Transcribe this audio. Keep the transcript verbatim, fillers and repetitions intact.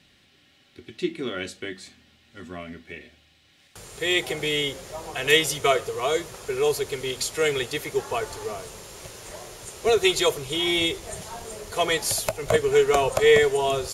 The particular aspects of rowing a pair. Pair can be an easy boat to row, but it also can be an extremely difficult boat to row. One of the things you often hear comments from people who row a pair was,